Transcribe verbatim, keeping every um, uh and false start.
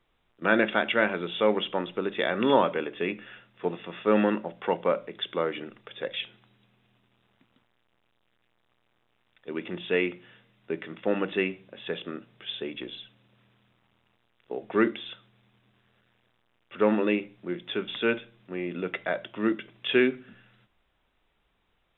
The manufacturer has a sole responsibility and liability for the fulfillment of proper explosion protection. Here we can see the conformity assessment procedures for groups. Predominantly with T U V S U D, we look at Group two